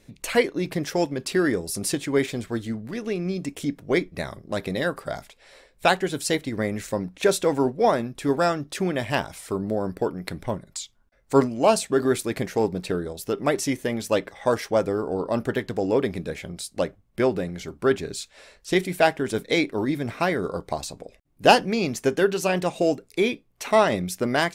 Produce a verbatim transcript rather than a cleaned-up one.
tightly controlled materials in situations where you really need to keep weight down, like in aircraft, factors of safety range from just over one to around two and a half for more important components. For less rigorously controlled materials that might see things like harsh weather or unpredictable loading conditions, like buildings or bridges, safety factors of eight or even higher are possible. That means that they're designed to hold eight times the max